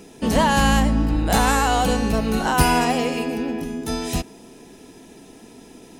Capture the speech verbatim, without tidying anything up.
I'm out of my mind.